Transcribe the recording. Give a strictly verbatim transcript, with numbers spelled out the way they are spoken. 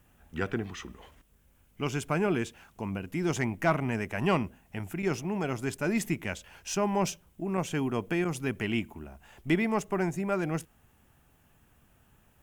Ya tenemos uno. Los españoles, convertidos en carne de cañón, en fríos números de estadísticas, somos unos europeos de película. Vivimos por encima de nuestro...